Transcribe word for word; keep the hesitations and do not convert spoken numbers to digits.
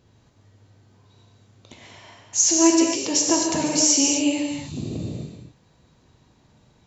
сватики до сто второй серии